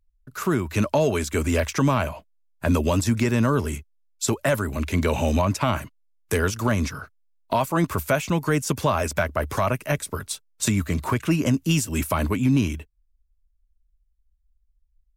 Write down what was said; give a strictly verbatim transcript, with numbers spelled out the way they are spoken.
crew can always go the extra mile, and the ones who get in early so everyone can go home on time. There's Grainger, offering professional-grade supplies backed by product experts so you can quickly and easily find what you need.